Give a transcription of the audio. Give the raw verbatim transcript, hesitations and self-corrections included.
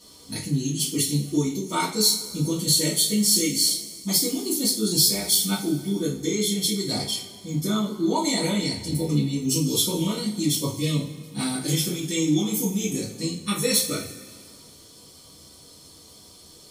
Né? Que eles têm oito patas, enquanto insetos têm seis. Mas tem muita influência dos insetos na cultura desde a antiguidade. Então, o Homem-Aranha tem como inimigos o mosca humana e o escorpião. A gente também tem o Homem-Formiga, tem a Vespa.